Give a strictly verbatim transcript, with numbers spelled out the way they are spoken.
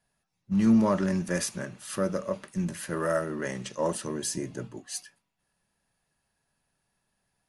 New model investment further up in the Ferrari range also received a boost.